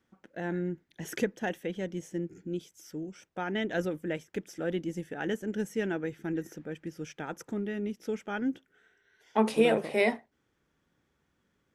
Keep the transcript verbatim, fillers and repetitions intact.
Ähm, es gibt halt Fächer, die sind nicht so spannend. Also vielleicht gibt es Leute, die sich für alles interessieren, aber ich fand jetzt zum Beispiel so Staatskunde nicht so spannend. Okay, Oder okay.